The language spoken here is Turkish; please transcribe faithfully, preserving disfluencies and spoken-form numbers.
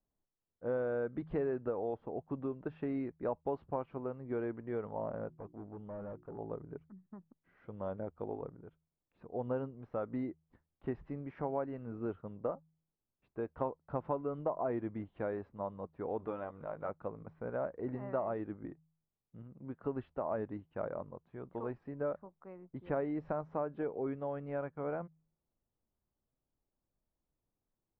Ee, bir kere de olsa okuduğumda şeyi yapboz parçalarını görebiliyorum. Aa evet bak bu bununla alakalı olabilir. Şununla alakalı olabilir. İşte onların mesela bir kestiğin bir şövalyenin zırhında işte ka- kafalığında ayrı bir hikayesini anlatıyor. O dönemle alakalı mesela. Elinde Evet. ayrı bir Hı hı, bir kılıçta ayrı hikaye anlatıyor. Çok Dolayısıyla çok garip ya. hikayeyi sen sadece oyunu oynayarak öğren